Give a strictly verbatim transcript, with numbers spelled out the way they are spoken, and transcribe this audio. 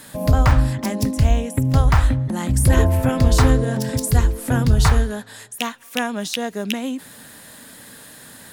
And tasteful, like sap from a sugar, sap from a sugar, sap from a sugar made.